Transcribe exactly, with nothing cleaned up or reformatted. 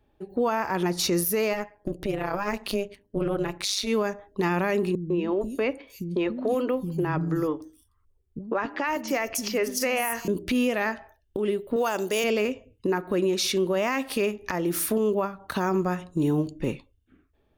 Alikuwa anachezea mpira wake ulionakishiwa na rangi nyeupe, nyekundu na bluu. Wakati akichezea mpira ulikuwa mbele na kwenye shingo yake alifungwa kamba nyeupe.